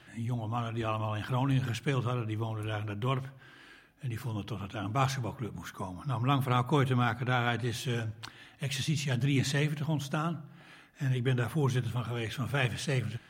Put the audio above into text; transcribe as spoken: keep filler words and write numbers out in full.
Jonge mannen die allemaal in Groningen gespeeld hadden, die woonden daar in dat dorp. En die vonden toch dat daar een basketbalclub moest komen. Nou, om lang verhaal kort te maken, daaruit is uh, Exercitia drieënzeventig ontstaan. En ik ben daar voorzitter van geweest van vijfenzeventig